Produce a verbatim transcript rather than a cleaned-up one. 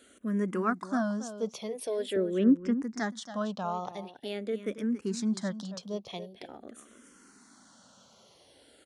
When the door closed, the tin soldier winked at the Dutch boy doll and handed the imitation turkey to the ten dolls.